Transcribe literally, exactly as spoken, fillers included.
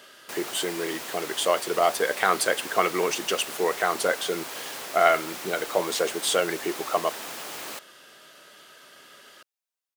People seem really kind of excited about it. Accountex, we kind of launched it just before Accountex, and um, you know, the conversation with so many people come up